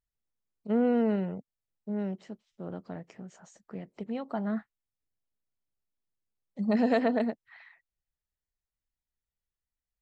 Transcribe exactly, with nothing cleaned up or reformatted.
うん。うん、ちょっとだから今日早速やってみようかな。